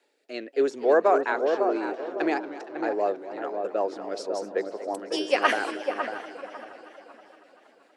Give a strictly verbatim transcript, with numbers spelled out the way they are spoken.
And it was more about actually, I mean, I, I, mean, I love, you know, the bells and whistles and big performances. Yeah, and yeah.